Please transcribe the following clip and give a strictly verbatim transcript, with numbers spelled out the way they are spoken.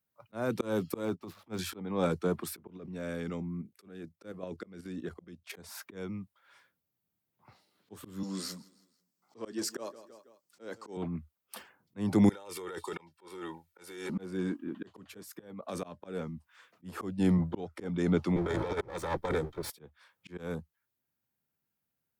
Ne, to je, to je to, co jsme řešili minulé, to je prostě podle mě jenom, to, ne, to je válka mezi jakoby Českem, posuzuju z hlediska, jako, není to můj názor, jako jenom pozoru, mezi, mezi jako Českem a Západem, východním blokem, dejme tomu bývalým a Západem prostě, že